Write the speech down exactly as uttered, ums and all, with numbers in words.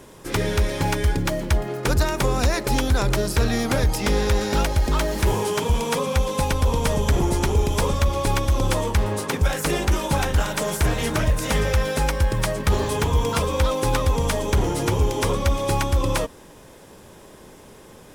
No time for hating, I can celebrate, yeah. The person do well, I can celebrate, yeah.